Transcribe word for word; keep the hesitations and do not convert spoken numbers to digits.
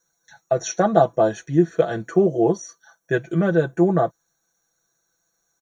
Als Standardbeispiel für einen Torus wird immer der Donut